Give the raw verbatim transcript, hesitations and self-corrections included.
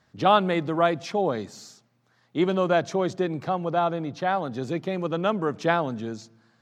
John made the right choice, even though that choice didn't come without any challenges. It came with a number of challenges,